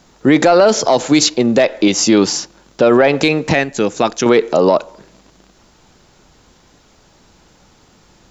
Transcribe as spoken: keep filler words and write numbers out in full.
Regardless of which index is used, the ranking tends to fluctuate a lot.